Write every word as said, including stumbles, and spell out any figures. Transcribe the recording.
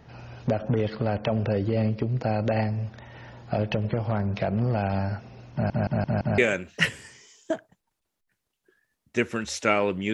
Đặc biệt là trong thời gian chúng ta đang ở trong cái hoàn cảnh là Again. Different style of music.